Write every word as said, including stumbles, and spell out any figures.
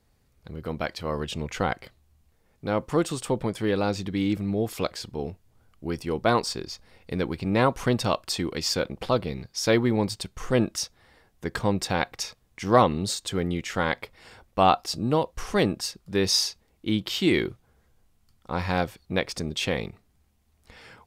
And we've gone back to our original track. Now, Pro Tools twelve point three allows you to be even more flexible with your bounces, in that we can now print up to a certain plugin. Say we wanted to print the Kontakt drums to a new track, but not print this E Q I have next in the chain.